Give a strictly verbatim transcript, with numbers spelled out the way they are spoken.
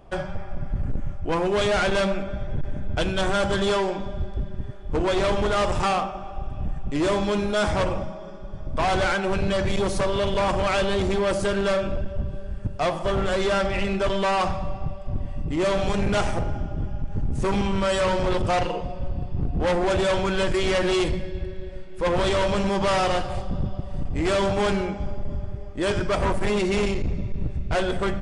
وهو يعلم أن هذا اليوم هو يوم الأضحى، يوم النحر. قال عنه النبي صلى الله عليه وسلم: أفضل الأيام عند الله يوم النحر ثم يوم القر، وهو اليوم الذي يليه، فهو يوم مبارك، يوم يذبح فيه الحج